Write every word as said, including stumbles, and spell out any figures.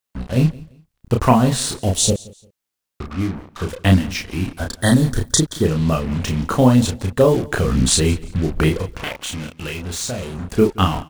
the price of unit of energy at any particular moment in coins of the gold currency will be approximately the same throughout